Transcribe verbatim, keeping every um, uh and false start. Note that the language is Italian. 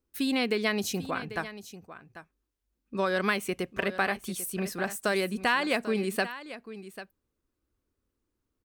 Fine degli anni cinquanta. Voi ormai siete preparatissimi sulla storia d'Italia, quindi sapete